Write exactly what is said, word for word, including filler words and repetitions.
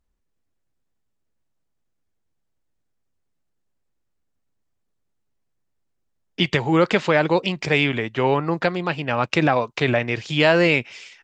Y te juro que fue algo increíble. Yo nunca me imaginaba que la, que la energía de,